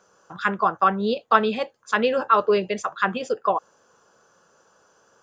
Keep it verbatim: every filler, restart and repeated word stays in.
สำคัญก่อนตอนนี้ตอนนี้ให้ซันนี่เอาตัวเองเป็นสำคัญที่สุดก่อน